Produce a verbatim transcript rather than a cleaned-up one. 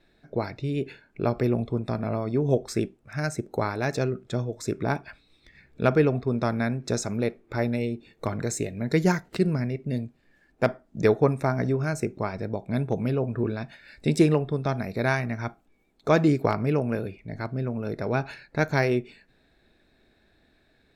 กว่าที่เราไปลงทุนตอนเราอายุหกสิบ ห้าสิบกว่าแล้วจะจะหกสิบแล้วแล้วไปลงทุนตอนนั้นจะสำเร็จภายในก่อนเกษียณมันก็ยากขึ้นมานิดนึงแต่เดี๋ยวคนฟังอายุห้าสิบกว่าจะบอกงั้นผมไม่ลงทุนแล้วจริงๆลงทุนตอนไหนก็ได้นะครับก็ดีกว่าไม่ลงเลยนะครับไม่ลงเลยแต่ว่าถ้าใคร